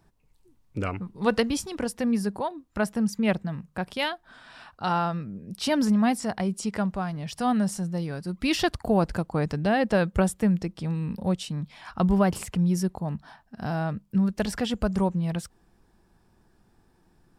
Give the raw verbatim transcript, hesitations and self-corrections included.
Да. Вот объясни простым языком, простым смертным, как я, чем занимается ай ти-компания, что она создает. Пишет код какой-то, да, это простым таким очень обывательским языком. Ну вот расскажи подробнее.